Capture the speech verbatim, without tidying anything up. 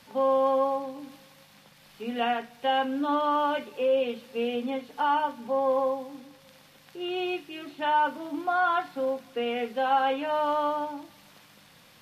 Születtem nagy és fényes ágból, ifjúságom mások példája.